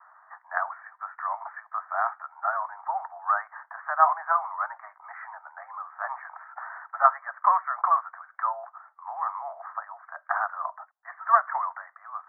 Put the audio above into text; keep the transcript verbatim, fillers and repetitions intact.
Now super strong, super fast, and nigh on invulnerable, Ray to set out on his own renegade mission in the name of vengeance. But as he gets closer and closer to his goal, more and more fails to add up. It's the directorial debut of